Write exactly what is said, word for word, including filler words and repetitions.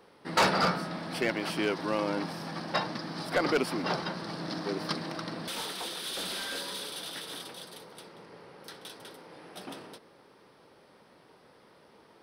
championship runs. It's kind of bittersweet. Bittersweet.